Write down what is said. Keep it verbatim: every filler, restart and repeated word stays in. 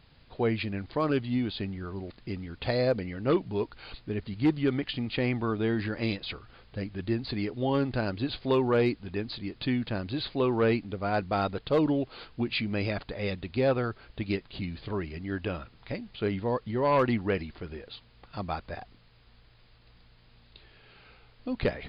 equation in front of you. It's in your little, in your tab in your notebook, that if you give you a mixing chamber, there's your answer. Take the density at one times its flow rate, the density at two times its flow rate, and divide by the total, which you may have to add together to get Q three, and you're done. Okay, so you've al you're already ready for this. How about that? Okay,